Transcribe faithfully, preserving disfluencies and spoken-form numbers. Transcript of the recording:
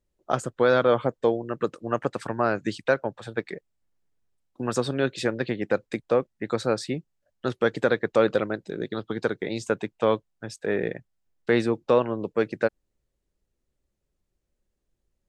hasta puede dar de baja toda una, plata- una plataforma digital, como puede ser de que, como en Estados Unidos quisieron de que quitar TikTok y cosas así, nos puede quitar de que todo literalmente, de que nos puede quitar de que Insta, TikTok, este, Facebook, todo nos lo puede quitar.